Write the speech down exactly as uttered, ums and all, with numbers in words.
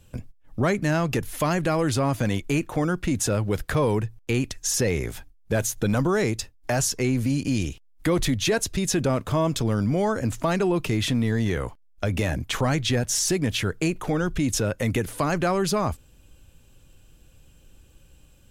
Right now, get five dollars off any eight-corner pizza with code eight save. That's the number eight, S A V E. Go to jets pizza dot com to learn more and find a location near you. Again, try Jet's signature eight-corner pizza and get five dollars off.